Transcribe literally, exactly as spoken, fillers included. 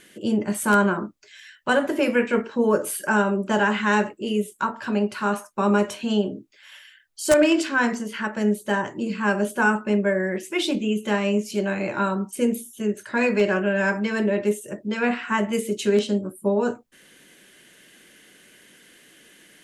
in Asana. One of the favorite reports um, that I have is upcoming tasks by my team. So many times this happens that you have a staff member, especially these days, you know, um, since since COVID, I don't know, I've never noticed, I've never had this situation before.